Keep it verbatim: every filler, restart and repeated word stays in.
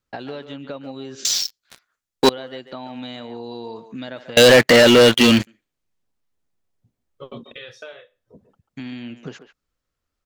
अल्लू अर्जुन का मूवीज पूरा देखता हूँ मैं, वो मेरा फेवरेट है अल्लू अर्जुन। ओके, ऐसा है। हम्म पुष्प